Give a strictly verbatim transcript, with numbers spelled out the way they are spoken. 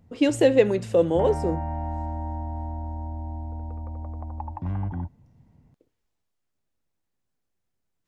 Rio C V é muito famoso?